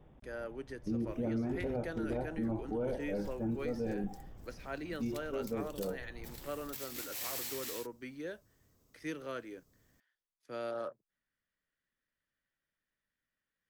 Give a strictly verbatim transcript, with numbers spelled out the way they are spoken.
كوجهة سفر. هي صحيح كانوا كانوا يقولوا انه رخيصة وكويسة، بس حاليا صايرة اسعارها يعني مقارنة بالاسعار الدول الاوروبية كثير غالية. ف